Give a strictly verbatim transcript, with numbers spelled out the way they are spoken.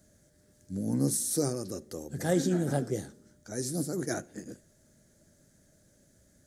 ものすごい腹だった。怪人の作や。怪人の作や。